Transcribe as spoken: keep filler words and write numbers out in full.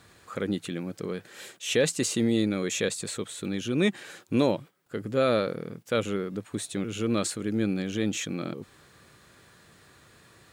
хранителем этого счастья семейного, счастья собственной жены. Но когда та же, допустим, жена, современная женщина